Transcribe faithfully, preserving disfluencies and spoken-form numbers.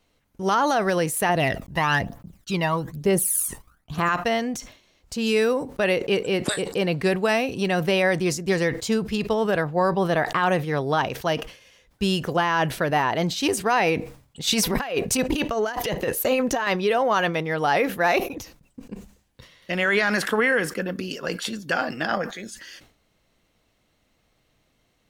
Lala really said it, that, you know, this happened to you, but it, it, it, it in a good way. You know, they are, these, these are two people that are horrible, that are out of your life. Like, be glad for that. And she's right. She's right. Two people left at the same time. You don't want them in your life, right? And Ariana's career is going to be like, she's done now. She's